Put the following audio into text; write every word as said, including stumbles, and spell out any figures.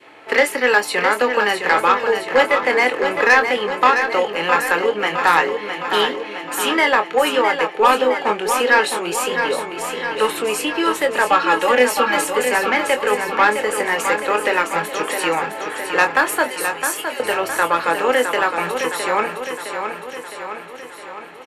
Estrés relacionado con el trabajo puede tener un grave impacto en la salud mental y, sin el apoyo adecuado, conducir al suicidio. Los suicidios de trabajadores son especialmente preocupantes en el sector de la construcción. La tasa de los trabajadores de la construcción